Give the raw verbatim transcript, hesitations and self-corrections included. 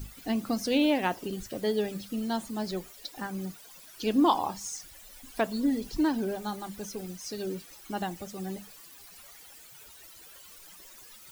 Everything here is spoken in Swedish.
en konstruerad ilska. Det är ju en kvinna som har gjort en grimas för att likna hur en annan person ser ut när den personen